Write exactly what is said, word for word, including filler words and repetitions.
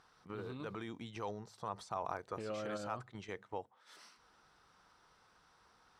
Mm-hmm. W E Jones to napsal a je to asi jo, šedesát jo, jo. knížek o